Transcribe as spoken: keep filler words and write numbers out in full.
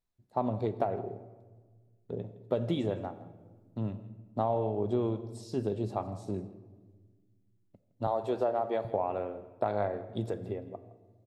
他们可以带我，对，本地人呐、嗯，然后我就试着去尝试，然后就在那边滑了大概一整天吧。